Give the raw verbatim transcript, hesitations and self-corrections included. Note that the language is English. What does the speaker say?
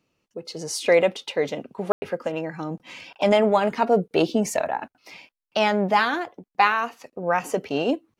which is a straight up detergent, great for cleaning your home, and then one cup of baking soda. And that bath recipe